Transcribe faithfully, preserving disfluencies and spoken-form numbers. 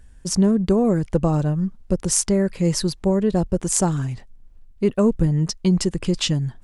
There was no door at the bottom, but the staircase was boarded up at the side. It opened into the kitchen.